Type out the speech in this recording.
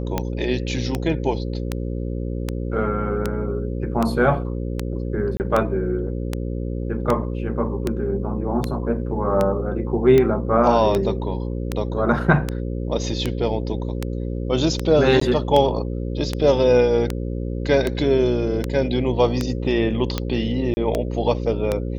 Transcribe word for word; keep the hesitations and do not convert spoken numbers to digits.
D'accord. Et tu joues quel poste? Euh, défenseur, parce que j'ai pas de, j'ai pas, j'ai pas beaucoup de- d'endurance en fait pour euh, aller courir là-bas Ah, et d'accord, d'accord. voilà. Ah, c'est super en tout cas. Bah, j'espère, Mais j'ai, j'espère qu'on, j'espère euh, qu'un que- qu'un de nous va visiter l'autre pays et on pourra faire euh,